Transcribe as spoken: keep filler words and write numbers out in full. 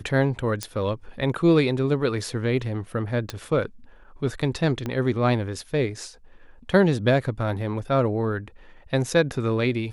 turned towards Philip, and coolly and deliberately surveyed him from head to foot, with contempt in every line of his face, turned his back upon him without a word, and said to the lady,